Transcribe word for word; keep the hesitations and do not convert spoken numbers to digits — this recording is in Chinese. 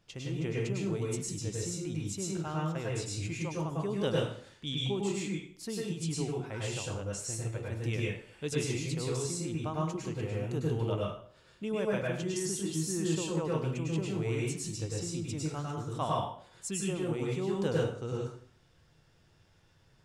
成年人认为自己的心理健康还有情绪状况优等，比过去最低纪录还少了三个百分点，而且寻求心理帮助的人更多了。另外，百分之四十四受调的民众认为自己的心理健康很好，自认为优等和